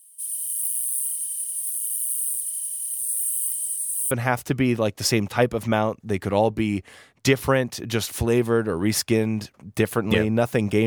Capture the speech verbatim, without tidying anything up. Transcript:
Have to be like the same type of mount. They could all be different, just flavored or reskinned differently. Yep. Nothing game